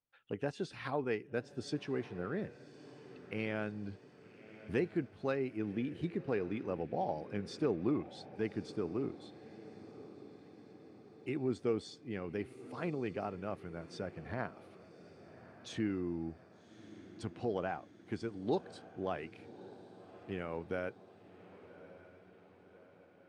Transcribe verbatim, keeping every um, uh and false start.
Like, that's just how they that's the situation they're in. And they could play elite he could play elite level ball and still lose. They could still lose. It was those, you know, they finally got enough in that second half to to pull it out, because it looked like, you know, that